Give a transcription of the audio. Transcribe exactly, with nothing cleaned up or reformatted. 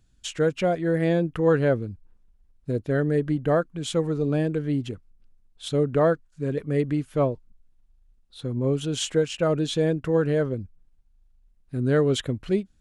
Stretch out your hand toward heaven, that there may be darkness over the land of Egypt, so dark that it may be felt. So Moses stretched out his hand toward heaven, and there was complete